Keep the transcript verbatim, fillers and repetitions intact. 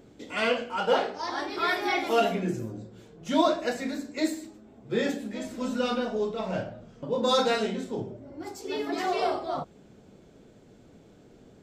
and other organisms. जो acids इस waste इस फुजला में होता है वो बाहर डालेंगे किसको? मछलियों को।